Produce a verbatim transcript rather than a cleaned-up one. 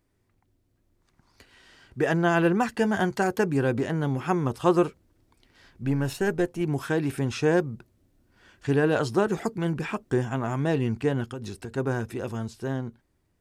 بأن على المحكمة أن تعتبر بأن محمد خضر بمثابة مخالف شاب خلال إصدار حكم بحقه عن أعمال كان قد ارتكبها في أفغانستان